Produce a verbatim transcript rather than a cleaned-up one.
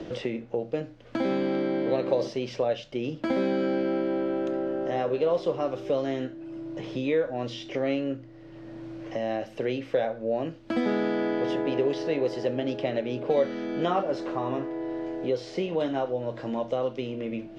to open. We're going to call C slash D. Uh, we could also have a fill in here on string uh, three fret one, which would be those three, which is a mini kind of E chord. Not as common. You'll see when that one will come up. That'll be maybe